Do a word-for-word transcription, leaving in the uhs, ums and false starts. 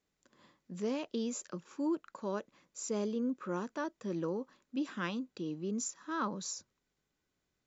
there is a food court selling Prata Telur behind Devin's house.